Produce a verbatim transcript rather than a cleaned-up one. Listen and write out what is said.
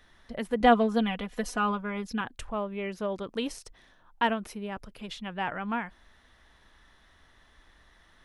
As the devil's in it, if this Oliver is not twelve years old at least, I don't see the application of that remark.